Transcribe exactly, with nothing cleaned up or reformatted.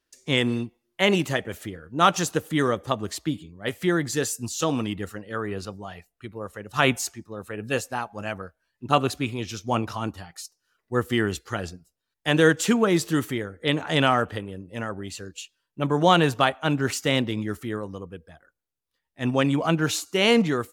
in any type of fear, not just the fear of public speaking, right? Fear exists in so many different areas of life. People are afraid of heights. People are afraid of this, that, whatever. And public speaking is just one context where fear is present. And there are two ways through fear, in, in our opinion, in our research. Number one is by understanding your fear a little bit better. And when you understand your